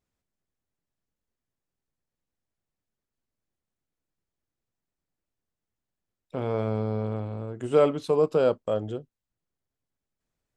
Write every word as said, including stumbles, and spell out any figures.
Ee, güzel bir salata yap bence.